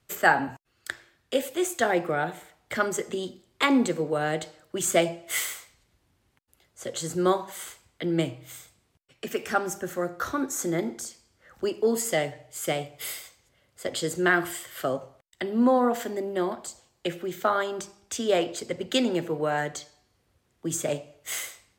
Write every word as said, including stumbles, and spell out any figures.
thumb. If this digraph comes at the end of a word, we say th, such as moth and myth. If it comes before a consonant, we also say th, such as mouthful. And more often than not, if we find th at the beginning of a word, we say th.